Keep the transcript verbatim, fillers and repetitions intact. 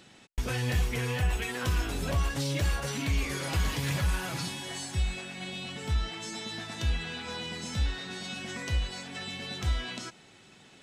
But if you're loving on what you're here I come.